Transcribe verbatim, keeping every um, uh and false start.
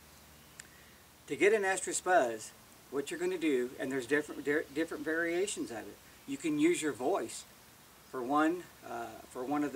To get an estrus buzz, what you're going to do, and there's different different variations of it. You can use your voice for one uh, for one of the